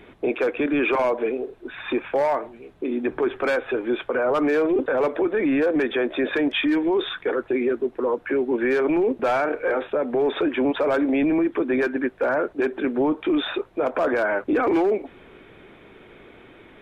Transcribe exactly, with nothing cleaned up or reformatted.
em que aquele jovem se forme e depois preste serviço para ela mesma, ela poderia, mediante incentivos que ela teria do próprio governo, dar essa bolsa de um salário mínimo e poderia debitar de tributos a pagar. E a longo